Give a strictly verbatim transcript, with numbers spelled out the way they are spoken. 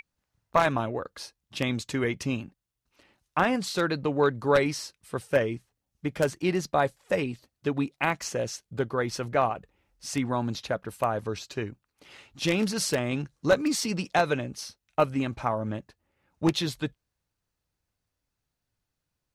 by my works. James two eighteen. I inserted the word grace for faith because it is by faith that we access the grace of God. See Romans chapter five, verse two. James is saying, let me see the evidence of the empowerment, which is the